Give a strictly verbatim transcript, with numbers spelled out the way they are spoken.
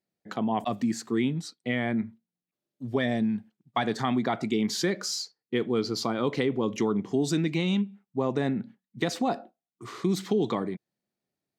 come off of these screens. And when by the time we got to game six, it was just like, okay, well, Jordan Poole's in the game. Well, then guess what? Who's Poole guarding?